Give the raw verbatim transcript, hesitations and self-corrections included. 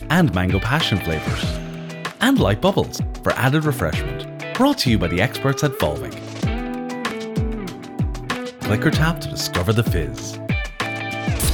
and mango passion flavours. And light bubbles for added refreshment. Brought to you by the experts at Volvic. Click or tap to discover the fizz.